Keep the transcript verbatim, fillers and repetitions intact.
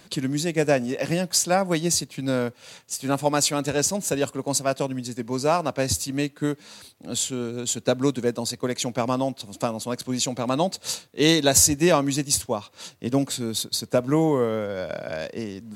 qui est le musée Gadagne. Et rien que cela, vous voyez, c'est une, c'est une information intéressante, c'est-à-dire que le conservateur du musée des Beaux-Arts n'a pas estimé que ce, ce tableau devait être dans ses collections permanentes, enfin dans son exposition permanente, et l'a cédé à un musée d'histoire. Et donc ce, ce, ce tableau euh, est